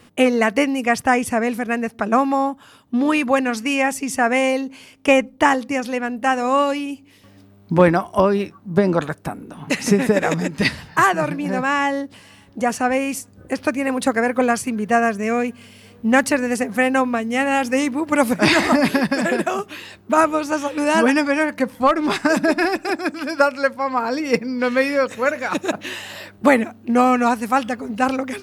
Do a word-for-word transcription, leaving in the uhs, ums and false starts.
En la técnica está Isabel Fernández Palomo. Muy buenos días, Isabel. ¿Qué tal te has levantado hoy? Bueno, hoy vengo restando, sinceramente. Ha dormido mal. Ya sabéis, esto tiene mucho que ver con las invitadas de hoy. Noches de desenfreno, mañanas de ibuprofeno. Pero vamos a saludar. Bueno, pero qué forma de darle fama a alguien. No me he ido de juerga. Bueno, no, no hace falta contar lo que has